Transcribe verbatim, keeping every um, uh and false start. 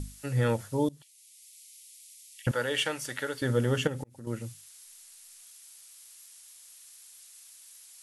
هي المفروض preparation security evaluation conclusion.